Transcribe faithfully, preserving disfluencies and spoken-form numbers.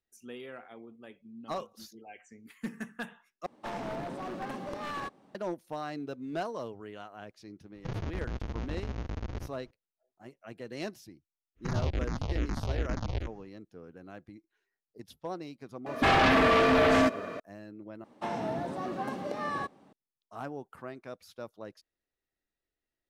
Slayer, I would like not oh. be relaxing. I don't find the mellow relaxing to me. It's weird. For me, it's like I, I get antsy, you know, but if you gave me Slayer, I'd be totally into it. And I'd be, it's funny because I'm also, and when I, I will crank up stuff like